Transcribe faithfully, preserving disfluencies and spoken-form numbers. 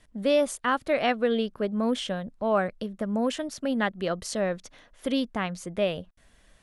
This after every liquid motion or, if the motions may not be observed, three times a day.